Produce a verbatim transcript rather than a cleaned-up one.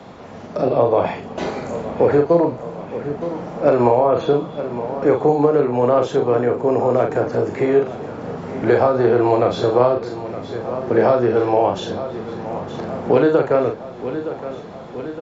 الأضاحي. وفي قرب المواسم يكون من المناسب أن يكون هناك تذكير لهذه المناسبات ولهذه المواسم، ولذا كانت